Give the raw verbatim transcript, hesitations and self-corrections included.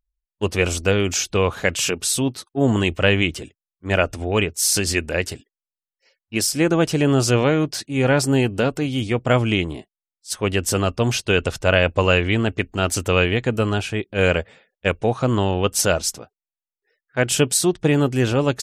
Утверждают, что Хатшепсут — умный правитель, миротворец, созидатель. Исследователи называют и разные даты ее правления. Сходятся на том, что это вторая половина пятнадцатого века до нашей эры, эпоха Нового Царства. Хатшепсут принадлежала к